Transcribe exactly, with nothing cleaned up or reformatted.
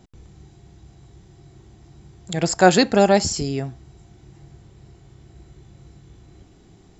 расскажи про россию